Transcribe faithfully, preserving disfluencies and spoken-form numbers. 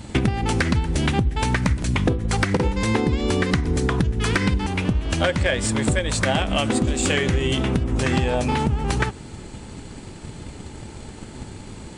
Okay, so we've finished now, and I'm just going to show you the, the um,